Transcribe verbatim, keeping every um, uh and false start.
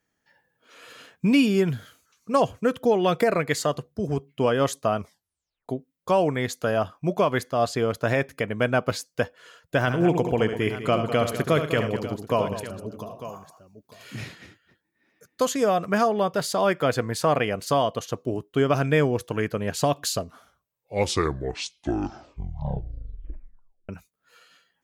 Niin, no nyt kun ollaan kerrankin saatu puhuttua jostain kauniista ja mukavista asioista hetken, niin mennäänpä sitten tähän Tähän ulkopolitiikkaan, mikä on sitten kaikkea muuta kuin kaunista mukaan. Tosiaan, mehän ollaan tässä aikaisemmin sarjan saatossa puhuttu jo vähän Neuvostoliiton ja Saksan asemasta.